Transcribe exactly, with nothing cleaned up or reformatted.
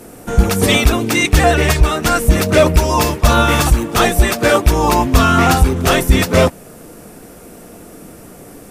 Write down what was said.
Se não te querem, mana, se preocupa. Nós se preocupa, nós se preocupa.